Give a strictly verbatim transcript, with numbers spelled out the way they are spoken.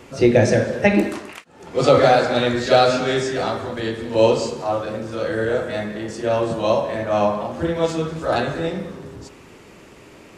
See you guys there. Thank you. What's up, guys? My name is Josh Lacey. I'm from Bayview Bulls, out of the Hinsdale area, and A T L as well. And uh, I'm pretty much looking for anything